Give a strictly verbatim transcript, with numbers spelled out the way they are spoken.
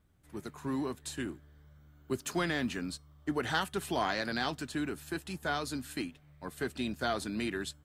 with a crew of two. With twin engines, it would have to fly at an altitude of fifty thousand feet, or fifteen thousand meters,